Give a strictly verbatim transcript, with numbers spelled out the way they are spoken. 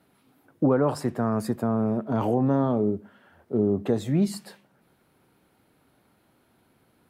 ou alors c'est un, c'est un, un romain euh, euh, casuiste.